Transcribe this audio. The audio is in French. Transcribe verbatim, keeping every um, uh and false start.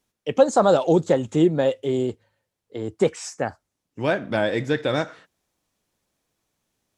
est pas nécessairement de haute qualité, mais est, est excitant. Oui, ben exactement.